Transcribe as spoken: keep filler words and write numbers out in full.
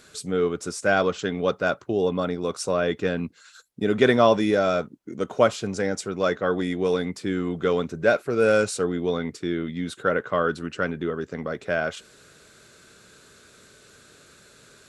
move. It's establishing what that pool of money looks like, and you know, getting all the uh, the questions answered, like, are we willing to go into debt for this? Are we willing to use credit cards? Are we trying to do everything by cash?